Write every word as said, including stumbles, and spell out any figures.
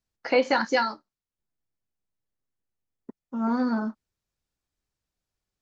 可以想象。嗯。